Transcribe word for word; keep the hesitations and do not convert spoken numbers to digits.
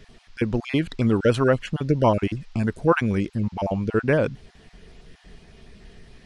They believed in the resurrection of the body and accordingly embalmed their dead.